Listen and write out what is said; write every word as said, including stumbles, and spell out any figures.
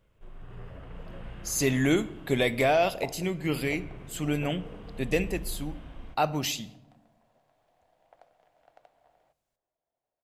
C'est le que la gare est inaugurée sous le nom de Dentetsu Aboshi.